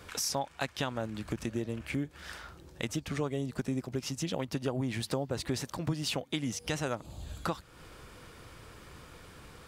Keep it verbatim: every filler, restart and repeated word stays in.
sans Ackermann du côté des L N Q. Est-il toujours gagné du côté des Complexity? J'ai envie de te dire oui, justement, parce que cette composition Elise, Kassadin, Cork